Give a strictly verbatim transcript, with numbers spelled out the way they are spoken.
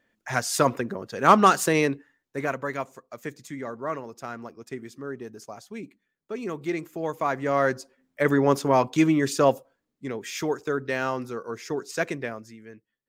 has something going to it. Now, I'm not saying they got to break out for a fifty-two-yard run all the time like Latavius Murray did this last week. But, you know, getting four or five yards every once in a while, giving yourself, you know, short third downs or, or short second downs even,